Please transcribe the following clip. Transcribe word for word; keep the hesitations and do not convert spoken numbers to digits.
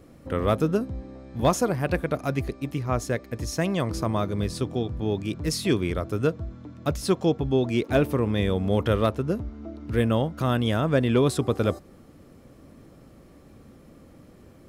රථද වසර හැටකට අධික ඉතිහාසයක් ඇති සැන්යොන් සමාගමේ සුඛෝපභෝගී S you V රථද අතිසුඛෝපභෝගී alpha රොමෙයෝ motor රථද රෙනෝ කානියා වැනි ලොව සුපතල